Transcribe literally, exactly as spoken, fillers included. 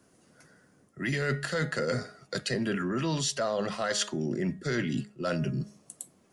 Reo-Coker attended Riddlesdown High School in Purley, London.